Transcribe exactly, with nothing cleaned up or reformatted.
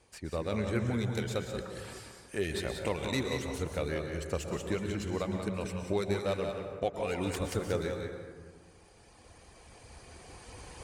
ciudadano, y es muy interesante. Es autor de libros acerca de estas cuestiones y seguramente nos puede dar un poco de luz acerca de